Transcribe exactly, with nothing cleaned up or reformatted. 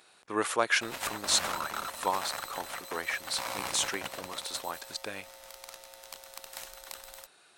The reflection from the sky of vast conflagrations made the street almost as light as day.